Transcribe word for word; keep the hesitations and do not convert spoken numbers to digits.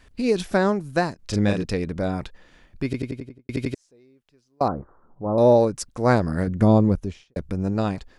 He had found that to meditate about, because it saved his life, while all its glamour had gone with the ship in the night.